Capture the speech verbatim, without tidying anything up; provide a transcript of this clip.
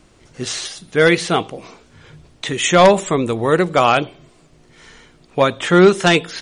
It's very simple. To show from the Word of God what true thanks,